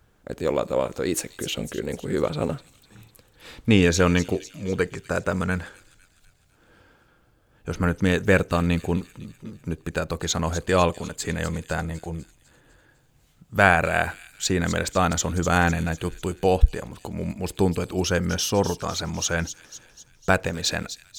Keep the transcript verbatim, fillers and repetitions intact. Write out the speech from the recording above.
Että jollain tavalla tuo itsekkyys on kyllä niin kuin hyvä sana. Niin, ja se on niin kuin muutenkin tämä tämmöinen, jos mä nyt vertaan, niin kuin, nyt pitää toki sanoa heti alkuun, että siinä ei ole mitään niin kuin väärää. Siinä mielessä aina se on hyvä ääneen näitä juttuja pohtia, mutta kun musta tuntuu, että usein myös sorrutaan semmoiseen pätemisen